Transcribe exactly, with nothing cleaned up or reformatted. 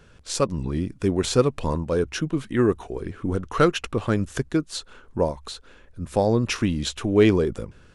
Suddenly they were set upon by a troop of Iroquois who had crouched behind thickets, rocks, and fallen trees to waylay them.